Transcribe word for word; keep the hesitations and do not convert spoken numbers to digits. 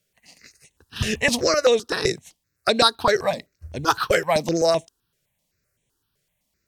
It's one of those days. I'm not quite right. I'm not quite right. A little off.